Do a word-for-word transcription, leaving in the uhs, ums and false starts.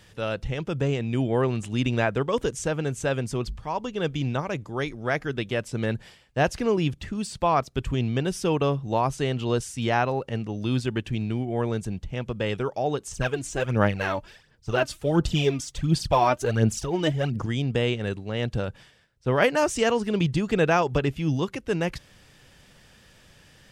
The Tampa Bay and New Orleans leading that. They're both at seven and seven, so it's probably going to be not a great record that gets them in. That's going to leave two spots between Minnesota, Los Angeles, Seattle, and the loser between New Orleans and Tampa Bay. They're all at seven seven right now. So that's four teams, two spots, and then still in the hunt, Green Bay and Atlanta. So right now, Seattle's going to be duking it out, but if you look at the next